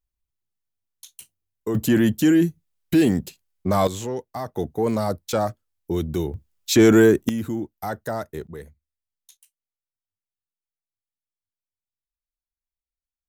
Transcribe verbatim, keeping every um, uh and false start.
Okirikiri pink n'azụ akụkụ na-acha odo chere ihu aka ekpe.